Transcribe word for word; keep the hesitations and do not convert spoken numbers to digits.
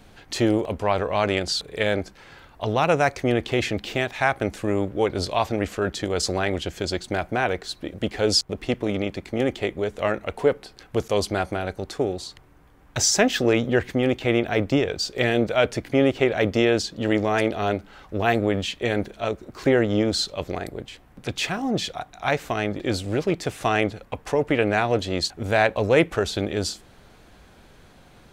to a broader audience. And a lot of that communication can't happen through what is often referred to as the language of physics, mathematics, because the people you need to communicate with aren't equipped with those mathematical tools. Essentially, you're communicating ideas, and uh, to communicate ideas, you're relying on language and a clear use of language. The challenge I find is really to find appropriate analogies that a layperson is